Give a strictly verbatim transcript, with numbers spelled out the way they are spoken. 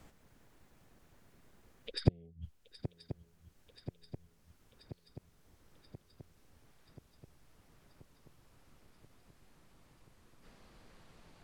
Sim,